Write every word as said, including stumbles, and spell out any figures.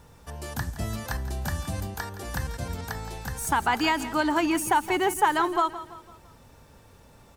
سبدی از گلهای سفید سلام با